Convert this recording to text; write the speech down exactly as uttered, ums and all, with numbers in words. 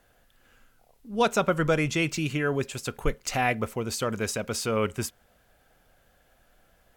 What's up, everybody? J T here with just a quick tag before the start of this episode. This